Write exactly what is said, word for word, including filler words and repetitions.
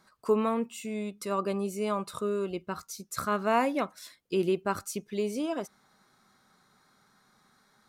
comment tu t'es organisé entre les parties travail et les parties plaisir? Est-ce